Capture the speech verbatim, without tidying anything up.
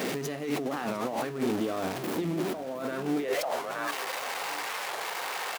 ไม่ใช่ให้กูอ่านแล้วบอกให้มึงอย่างเดียวอ่ะที่มึงโตแล้วนะมึงเรียนจบแล้วนะ